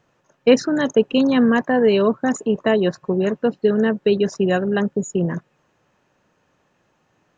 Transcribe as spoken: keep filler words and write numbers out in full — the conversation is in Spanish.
Es una pequeña mata de hojas y tallos cubiertos de una vellosidad blanquecina.